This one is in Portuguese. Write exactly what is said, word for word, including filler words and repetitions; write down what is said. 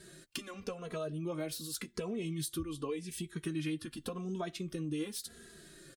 que não estão naquela língua versus os que estão, e aí mistura os dois e fica aquele jeito que todo mundo vai te entender